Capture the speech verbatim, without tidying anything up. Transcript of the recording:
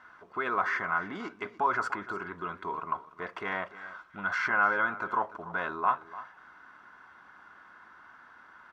quella scena lì e poi c'è scritto il libro intorno, perché è una scena veramente troppo bella.